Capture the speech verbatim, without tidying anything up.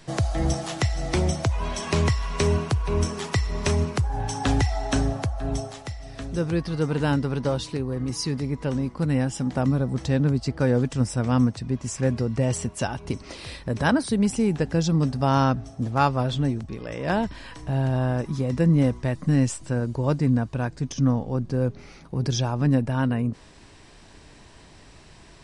Dobro jutro, dobar dan, dobrodošli u emisiju Digitalne ikone. Ja sam Tamara Vučenović i kao i obično sa vama će biti sve do deset sati. Danas u emisiji da kažemo dva, dva važna jubileja. Uh, jedan je petnaest godina praktično od održavanja dana